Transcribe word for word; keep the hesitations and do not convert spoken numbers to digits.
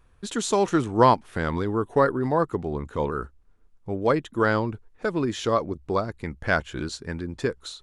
Mister Salter's Romp family were quite remarkable in color, a white ground heavily shot with black in patches and in ticks.